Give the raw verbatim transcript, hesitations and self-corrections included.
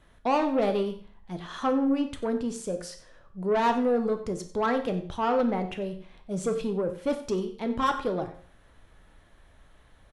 Already, at hungry twenty-six, Gravener looked as blank and parliamentary as if he were fifty and popular.